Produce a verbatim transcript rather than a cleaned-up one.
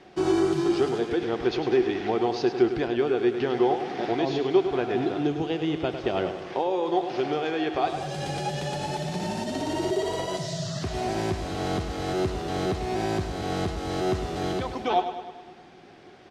Je me répète, j'ai l'impression de rêver. Moi, dans cette période avec Guingamp, on est oh, sur une autre planète. Ne, ne vous réveillez pas, Pierre, alors. Oh non, je ne me réveillais pas. En Coupe d'Europe.